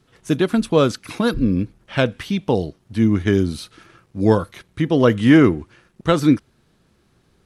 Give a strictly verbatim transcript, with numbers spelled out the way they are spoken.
The difference was Clinton had people do his work, people like you. President